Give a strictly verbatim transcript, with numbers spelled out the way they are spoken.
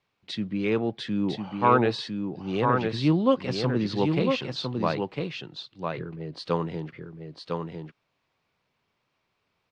to be able to, to be harness able to the energy. Because you look at some of these locations, at some of these like locations, like Pyramid, Stonehenge, Pyramid, Stonehenge.